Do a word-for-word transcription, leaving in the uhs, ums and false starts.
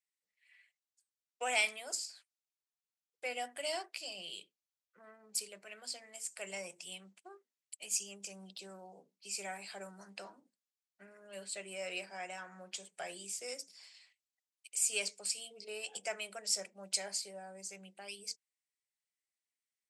por años, pero creo que mm, si le ponemos en una escala de tiempo, el siguiente año yo quisiera viajar un montón. Mm, Me gustaría viajar a muchos países, si es posible, y también conocer muchas ciudades de mi país.